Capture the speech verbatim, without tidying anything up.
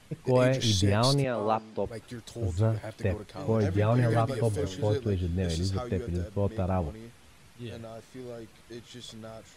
Кој е идеалниот лаптоп за теб? Кој е идеалниот лаптоп за твоето ежедневие или за теб или за твоята работа?